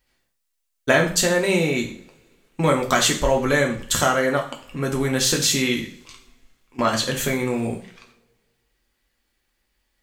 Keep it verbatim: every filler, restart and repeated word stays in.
العام الثاني المهم وقع شي بروبليم، تخارينا ما دويناش حتى لشي ما عرفتش ألفين و